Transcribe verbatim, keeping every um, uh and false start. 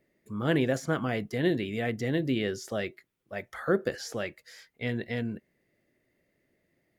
money. That's not my identity. The identity is like, like purpose, like, and, and